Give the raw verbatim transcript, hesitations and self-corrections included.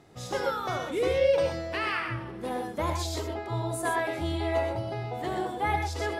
The vegetables are here. The vegetables